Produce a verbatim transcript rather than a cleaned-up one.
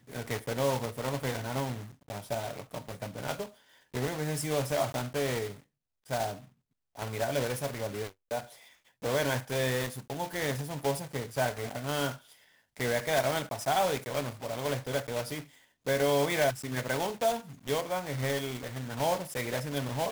que fueron, que fueron los que ganaron, o sea, los campos del campeonato. Yo creo que hubiese sido o sea, bastante, o sea, admirable ver esa rivalidad. Pero bueno, este, supongo que esas son cosas que, o sea, que van a, que ya quedaron en el pasado y que bueno, por algo la historia quedó así. Pero mira, si me preguntas, Jordan es el, es el mejor, seguirá siendo el mejor.